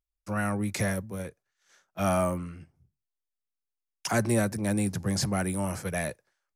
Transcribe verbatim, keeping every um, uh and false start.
round recap, but um, I think I think I need to bring somebody on for that.